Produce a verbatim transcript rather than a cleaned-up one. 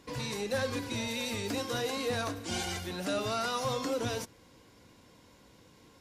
بكينا بكي نضيع في الهوى عمره.